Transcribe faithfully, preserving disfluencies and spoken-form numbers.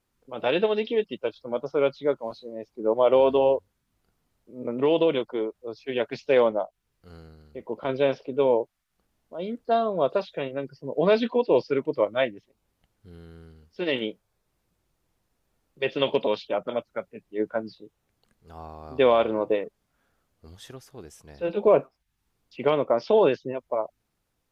まあ誰でもできるって言ったらちょっとまたそれは違うかもしれないですけど、まあ労働、労働力を集約したようなうん。結構感じなんですけど、まあインターンは確かになんかその同じことをすることはないですね。うん。常に別のことをして頭使ってっていう感じではあるのあで、あ、面白そうですね。そういうところは違うのかな。そうですね。やっぱ、